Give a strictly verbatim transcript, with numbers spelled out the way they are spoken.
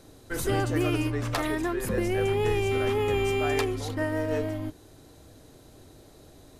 Check out today's topic playlist every day so that I can get inspired, motivated.